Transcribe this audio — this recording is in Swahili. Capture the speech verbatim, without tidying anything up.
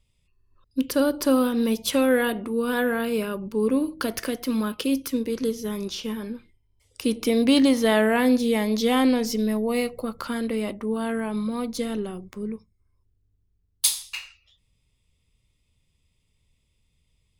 Mtoto amechora duara ya buluu katikati mwa kiti mbili za njano. Kiti mbili za rangi ya njano zimewekwa kando ya duara moja la buluu.